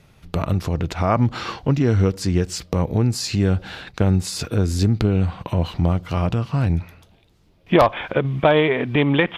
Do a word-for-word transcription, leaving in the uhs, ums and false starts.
beantwortet haben. Und ihr hört sie jetzt bei uns hier ganz äh, simpel auch mal gerade rein. Ja, bei dem letzten